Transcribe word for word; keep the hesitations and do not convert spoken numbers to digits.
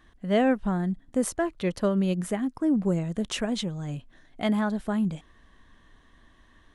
Thereupon, the spectre told me exactly where the treasure lay and how to find it.